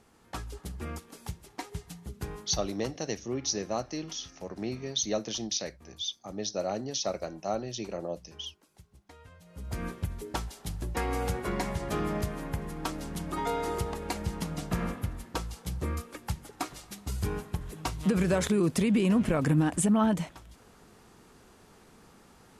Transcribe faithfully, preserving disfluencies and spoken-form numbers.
S'alimenta de fruits de dàtils, formigues i altres insectes, a més d'aranyes, sargantanes i granotes. Dobrodošli u tribinu programa za mlade.